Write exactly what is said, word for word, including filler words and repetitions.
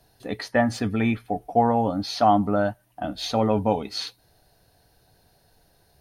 extensively for choral ensemble and solo voice.